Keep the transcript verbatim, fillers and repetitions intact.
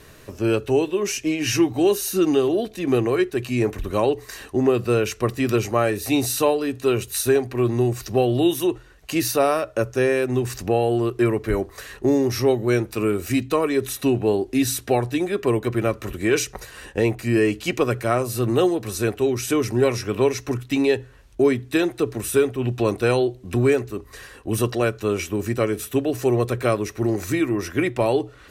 de a todos e jogou-se na última noite aqui em Portugal uma das partidas mais insólitas de sempre no futebol luso, quiçá até no futebol europeu. Um jogo entre Vitória de Setúbal e Sporting para o Campeonato Português, em que a equipa da casa não apresentou os seus melhores jogadores porque tinha oitenta por cento do plantel doente. Os atletas do Vitória de Setúbal foram atacados por um vírus gripal